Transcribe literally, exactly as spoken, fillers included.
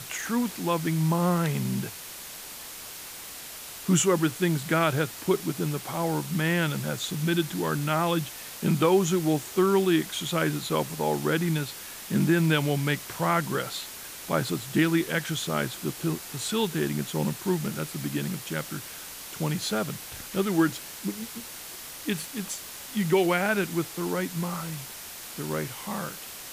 truth-loving mind. Whosoever things God hath put within the power of man and hath submitted to our knowledge, and those who will thoroughly exercise itself with all readiness, and in them will make progress by such daily exercise, facilitating its own improvement. That's the beginning of chapter twenty-seven. In other words, it's it's you go at it with the right mind, the right heart.